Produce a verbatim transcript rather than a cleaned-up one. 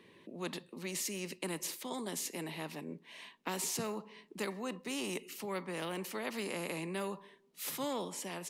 would receive in its fullness in heaven. Uh, so there would be for Bill and for every A A no full satisfaction